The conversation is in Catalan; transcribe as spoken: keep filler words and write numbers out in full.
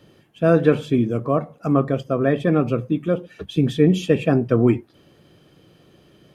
S'ha d'exercir d'acord amb el que estableixen els articles cinc-cents seixanta-vuit.